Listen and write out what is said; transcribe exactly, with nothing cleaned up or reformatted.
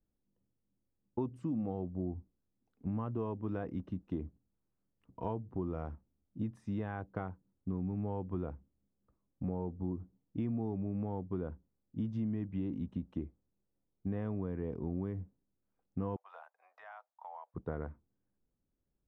otu maọbụ mmadụ ọbụla ikike ọbụla itinye aka n'omume ọbụla maọbụ ime omume ọbụla iji mebie ikike na nnwere onwe n'ọbụla ndị a kọwapụtara.